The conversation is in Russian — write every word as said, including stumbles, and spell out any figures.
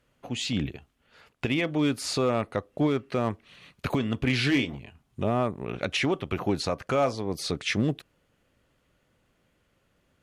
усилия. Требуется какое-то такое напряжение. Да? От чего-то приходится отказываться, к чему-то